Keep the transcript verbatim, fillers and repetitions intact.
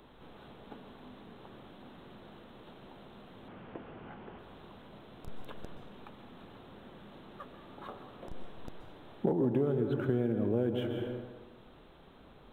What we're doing is creating a ledge